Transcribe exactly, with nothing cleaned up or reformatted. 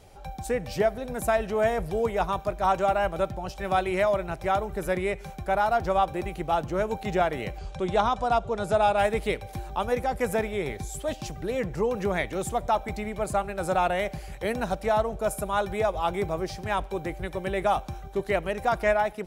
से javelin missile जो है वो यहां पर कहा जा रहा है मदद पहुंचने वाली है और इन हथियारों के जरिए करारा जवाब देने की बात जो है वो की जा रही है। तो यहां पर आपको नजर आ रहा है, देखिए अमेरिका के जरिए स्विच ब्लेड ड्रोन जो है, जो इस वक्त आपकी टीवी पर सामने नजर आ रहे हैं, इन हथियारों का इस्तेमाल भी अब आगे भविष्य में आपको देखने को मिलेगा, क्योंकि अमेरिका कह रहा है कि